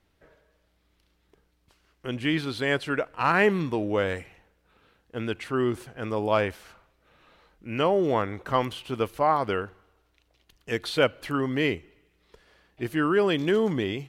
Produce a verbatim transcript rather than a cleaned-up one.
And Jesus answered, I'm the way and the truth and the life. No one comes to the Father except through me. If you really knew me,